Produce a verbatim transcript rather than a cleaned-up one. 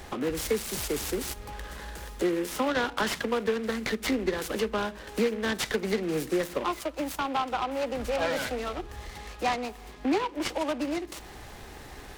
Böyle sessiz sessiz. Ee, sonra aşkıma dön, ben kötüyüm biraz, acaba yayından çıkabilir miyim diye sor. Az çok insandan da anlayabileceğimi evet. düşünüyorum. Yani ne yapmış olabilir?